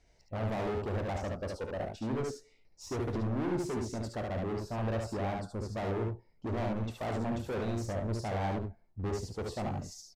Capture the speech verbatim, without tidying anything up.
É um valor que é repassado para as cooperativas. Cerca de mil e seiscentos catadores são agraciados com esse valor, que realmente faz uma diferença no salário desses profissionais.